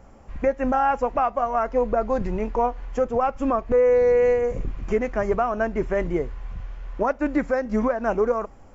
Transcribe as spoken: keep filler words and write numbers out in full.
pé tí n bá sọ pé àfa àwọn akéwò gba góòdì ní kọ́ ṣó ti wá túmọ̀ pé kinní kan yẹ báwọn náà ń dìfẹ́ǹdì ẹ̀ wọ́n tún dìfẹ́ǹdì irú ẹ̀ náà lórí ọ̀rọ̀